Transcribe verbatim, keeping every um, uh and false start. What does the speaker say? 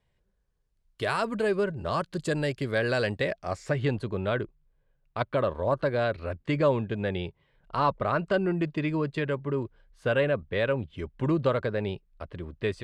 Cab driver north చెన్నైకి వెళ్ళాలంటే అసహ్యించుకున్నాడు. అక్కడ రోతగా, రద్దీగా ఉంటుందని, ఆ ప్రాంతం నుండి తిరిగి వచ్చేటప్పుడు సరైన బేరం ఎప్పుడూ దొరకదని అతడి ఉద్దేశ్యం.